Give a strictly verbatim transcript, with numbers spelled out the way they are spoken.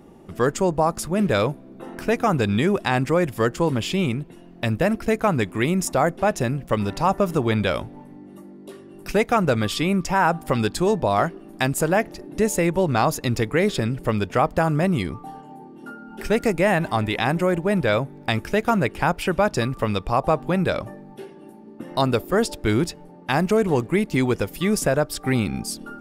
VirtualBox window, click on the new Android virtual machine, and then click on the green Start button from the top of the window. Click on the Machine tab from the toolbar and select Disable Mouse Integration from the drop-down menu. Click again on the Android window and click on the Capture button from the pop-up window. On the first boot, Android will greet you with a few setup screens.